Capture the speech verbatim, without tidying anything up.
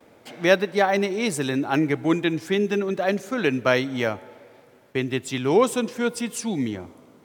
werdet ihr eine Eselin angebunden finden und ein Füllen bei ihr. Bindet sie los und führt sie zu mir.